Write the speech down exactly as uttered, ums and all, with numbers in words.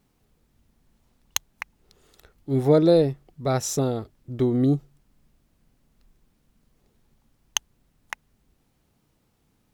Umvole basa domi.